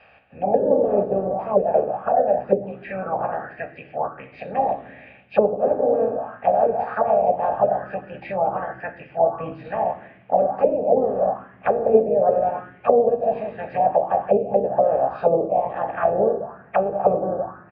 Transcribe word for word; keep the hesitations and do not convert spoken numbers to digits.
Normalize the volume at one hundred fifty-two to one hundred fifty-four beats a minute. So whenever and I play at that one hundred fifty-two or one hundred fifty-four beats a minute, on day one, I may be like that. I mean, let's just use an example, an eight minute burn. So in an hour, I would cover